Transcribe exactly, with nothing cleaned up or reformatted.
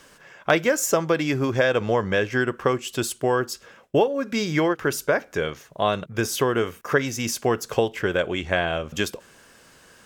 I guess somebody who had a more measured approach to sports, what would be your perspective on this sort of crazy sports culture that we have? Just